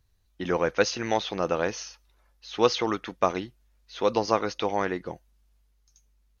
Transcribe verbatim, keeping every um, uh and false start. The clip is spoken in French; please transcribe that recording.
Il aurait facilement son adresse, soit sur le Tout Paris, soit dans un restaurant élégant.